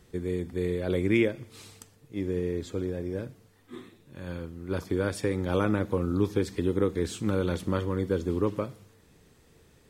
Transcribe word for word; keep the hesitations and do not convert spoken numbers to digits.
de, de alegría y de solidaridad. Eh, la ciudad se engalana con luces que yo creo que es una de las más bonitas de Europa.